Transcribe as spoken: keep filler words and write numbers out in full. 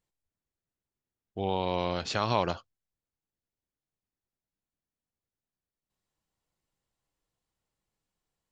我想好了。